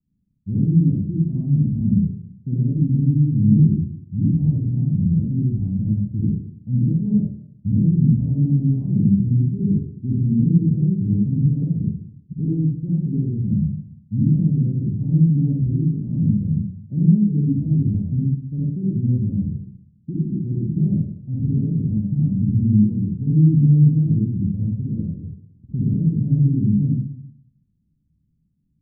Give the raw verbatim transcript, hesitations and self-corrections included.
When you are too far out of pocket, so whether you use or new, you call the shop and let your podcast too. And guess what? Now you can call them on your auto insurance too, with a major price rule from Progressive. It was just the way it sounds. You tell Progressive how much you want to pay for car insurance, and they'll give you coverage options that fit your budget. Get your quote today at Progressive dot com, joining over twenty million drivers who trust Progressive. Progressive Casualty Insurance.